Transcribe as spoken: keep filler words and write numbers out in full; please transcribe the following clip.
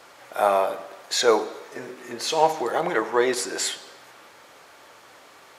Uh, so in, in software, I'm going to raise this